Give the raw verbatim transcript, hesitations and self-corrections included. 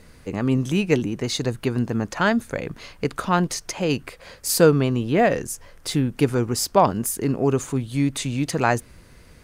I mean, legally, they should have given them a time frame. It can't take so many years to give a response in order for you to utilize